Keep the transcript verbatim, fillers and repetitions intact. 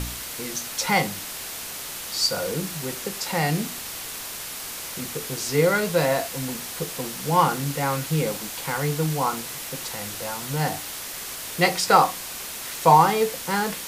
is ten. So with the ten, we put the zero there and we put the one down here. We carry the one of the ten down there. Next up, five and